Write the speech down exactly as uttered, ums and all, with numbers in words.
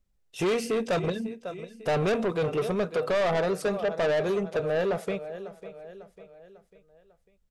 Sí, sí, también. También, porque incluso me toca bajar al centro a pagar el internet de la fin.